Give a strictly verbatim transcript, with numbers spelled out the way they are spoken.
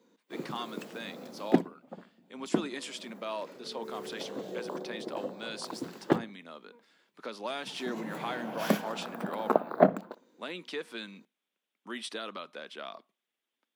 the common thing is Auburn. And what's really interesting about this whole conversation as it pertains to Ole Miss is the timing of it. Because last year when you're hiring Brian Harsin, if you're Auburn, Lane Kiffin reached out about that job.